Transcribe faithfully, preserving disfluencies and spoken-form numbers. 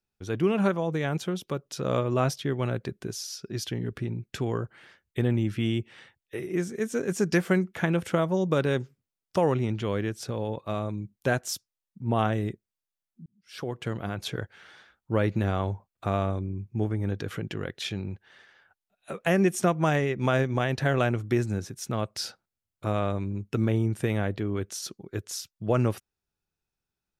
Because I do not have all the answers, but uh, last year when I did this Eastern European tour in an E V, it's, it's, a, it's a different kind of travel, but I thoroughly enjoyed it. So um, that's my short-term answer right now, um, moving in a different direction. And it's not my, my, my entire line of business. It's not um, the main thing I do. It's, it's one of